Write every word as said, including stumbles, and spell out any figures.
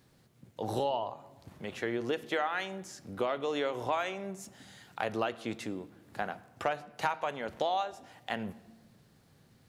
Gha. Make sure you lift your eyes, gargle your ghains. I'd like you to kind of press, tap on your thaws and